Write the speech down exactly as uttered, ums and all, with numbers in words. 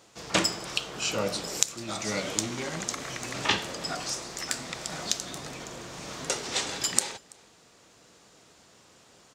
Shards of freeze-dried blueberry.